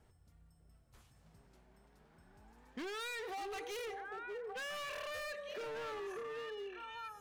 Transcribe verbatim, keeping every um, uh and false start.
Ih, volta aqui!